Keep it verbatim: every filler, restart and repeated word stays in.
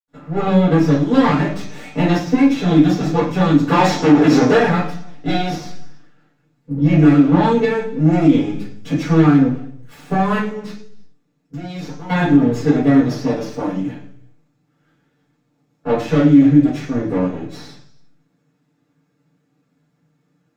Well, there's a lot, and essentially this is what John's Gospel is about, is you no longer need to try and find these idols that are going to satisfy you. I'll show you who the true God is.